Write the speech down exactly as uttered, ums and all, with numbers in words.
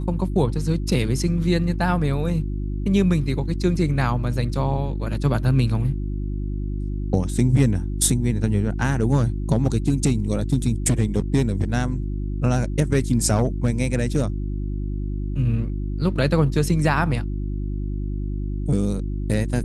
không có phù hợp cho giới trẻ với sinh viên như tao mày ơi. Thế như mình thì có cái chương trình nào mà dành cho gọi là cho bản thân mình không ấy? Ủa sinh viên à? Sinh viên thì tao nhớ là à đúng rồi, có một cái chương trình gọi là chương trình truyền hình đầu tiên ở Việt Nam, đó là ép vê chín sáu. Mày nghe cái đấy chưa? Ừ, lúc đấy tao còn chưa sinh ra mày ạ. Ừ, thế tao